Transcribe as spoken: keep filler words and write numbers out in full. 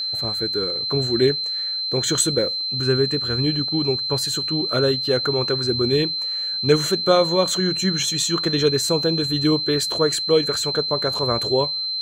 Enfin, faites euh, comme vous voulez. Donc sur ce, bah, vous avez été prévenu du coup. Donc pensez surtout à liker, à commenter, à vous abonner. Ne vous faites pas avoir sur YouTube. Je suis sûr qu'il y a déjà des centaines de vidéos P S trois Exploit version quatre point quatre-vingt-trois.